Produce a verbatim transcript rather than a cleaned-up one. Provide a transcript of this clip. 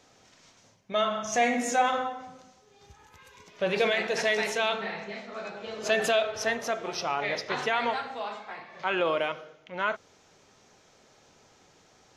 ma senza praticamente senza senza, senza bruciarli. Aspettiamo. Allora, un attimo.